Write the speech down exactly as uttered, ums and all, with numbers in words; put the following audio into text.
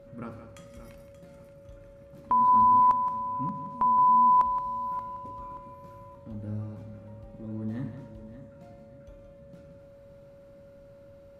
Berat. Hmm? Ada logonya.